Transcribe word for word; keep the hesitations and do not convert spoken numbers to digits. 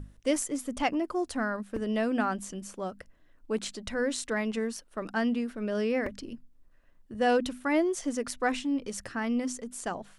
This is the technical term for the no-nonsense look, which deters strangers from undue familiarity, though to friends his expression is kindness itself.